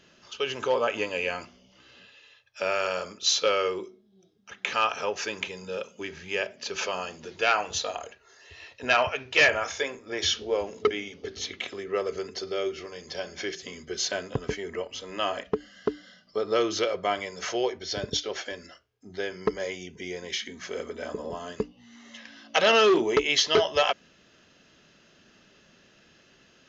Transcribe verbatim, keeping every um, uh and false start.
I suppose you can call that yin or yang. Um, so I can't help thinking that we've yet to find the downside. Now, again, I think this won't be particularly relevant to those running ten, fifteen percent and a few drops a night. But those that are banging the forty percent stuff in, there may be an issue further down the line. I don't know. It's not that